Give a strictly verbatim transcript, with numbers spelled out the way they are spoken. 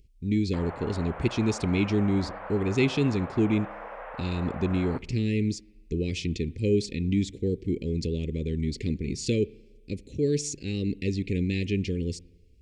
news articles, and they're pitching this to major news organizations, including um, the New York Times, the Washington Post, and News Corp, who owns a lot of other news companies. So, of course, um, as you can imagine, journalists